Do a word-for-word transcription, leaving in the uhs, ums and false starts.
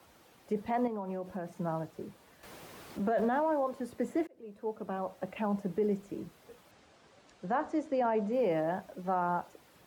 depending on your personality. But now I want to specifically talk about accountability. That is the idea that